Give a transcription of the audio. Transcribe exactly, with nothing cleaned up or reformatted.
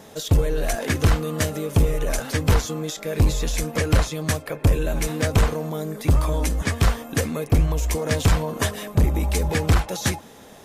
La escuela y donde nadie viera tu beso, mis caricias siempre las llamo a capela. Mi lado romántico, le metimos corazón. Baby, qué bonita si